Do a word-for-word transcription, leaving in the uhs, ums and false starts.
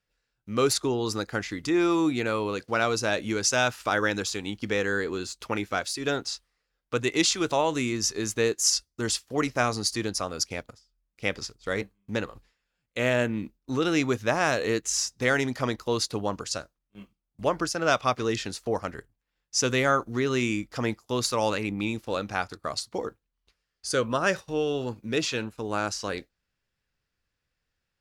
most schools in the country do. You know, like when I was at U S F, I ran their student incubator. It was twenty-five students. But the issue with all these is that there's forty thousand students on those campus campuses, right? Minimum. And literally with that, it's they aren't even coming close to one percent. one percent of that population is four hundred. So they aren't really coming close at all to any meaningful impact across the board. So my whole mission for the last like